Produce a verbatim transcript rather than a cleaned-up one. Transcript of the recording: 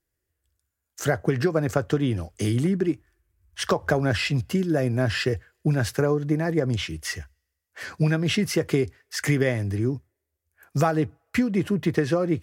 Fra quel giovane fattorino e i libri scocca una scintilla e nasce una straordinaria amicizia. Un'amicizia che, scrive Andrew, vale più di tutti i tesori